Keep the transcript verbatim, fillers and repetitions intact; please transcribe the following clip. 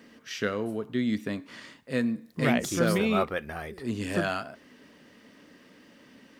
show? What do you think? And, and right. so, for me, up at night. Yeah.